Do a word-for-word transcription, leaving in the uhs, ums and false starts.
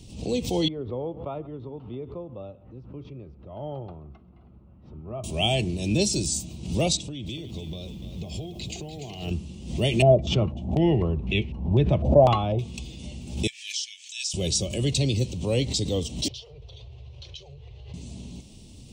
Only four years old, five years old vehicle, but this bushing is gone. Some rough riding, and this is rust-free vehicle, but the whole control arm, right now it's shoved forward. It, with a pry, it will shove this way, so every time you hit the brakes, it goes...